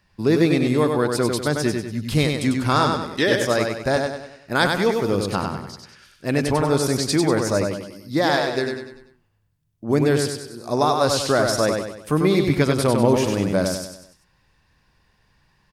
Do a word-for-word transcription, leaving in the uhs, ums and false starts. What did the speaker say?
living in New York where it's so expensive, you can't do comedy. Yeah, it's like that. And I feel for those comics. And it's one of those things too where it's like, yeah, there, when there's a lot less stress, like for me, because I'm so emotionally invested,